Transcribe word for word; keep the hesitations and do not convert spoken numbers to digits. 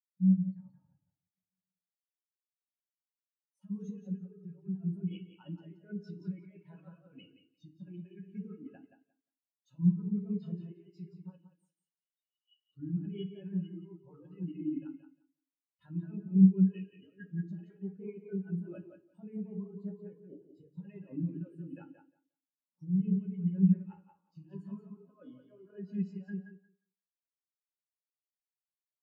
사무실 안으로 들어온 남성이 앉아있던 직원에게 다가갔더니 직장인들을 휘두릅니다. 정부공정 자체에 지급한 불만이 있다는 이유로 벌어진 일입니다. 담당 공무원을 열두 차례 폭행했던 남성은 현행범으로 체포했고 재판에 넘겨졌습니다. 국민권익위원회가 지난 삼월부터 이 개월간 실시한